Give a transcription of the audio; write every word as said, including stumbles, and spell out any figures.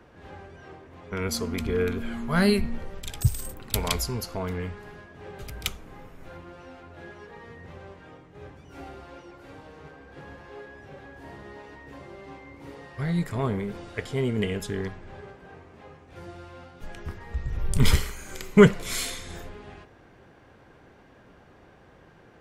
And this will be good. Why? Hold on, someone's calling me. Why are you calling me? I can't even answer. Wait.